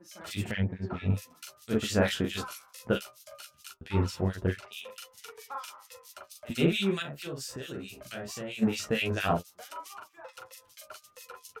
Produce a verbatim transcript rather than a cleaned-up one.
She's drinking me, which is actually just the P S four thirteen. Maybe you might feel silly by saying these things out.